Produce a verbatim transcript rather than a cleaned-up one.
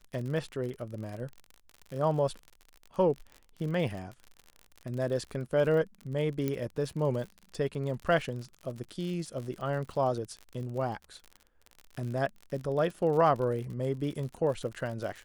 and mystery of the matter, they almost hope he may have, and that his confederate may be at this moment taking impressions of the keys of the iron closets in wax, and that a delightful robbery may be in course of transaction.